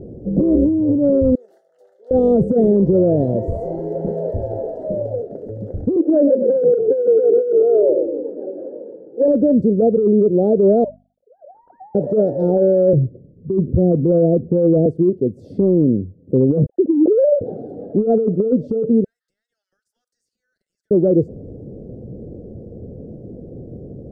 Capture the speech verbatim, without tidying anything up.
Good evening, Los Angeles. Welcome to Love It or Leave It Live or Else. After our big pride blowout show last week, it's shame for the rest of the year. We have a great show for you. So write us.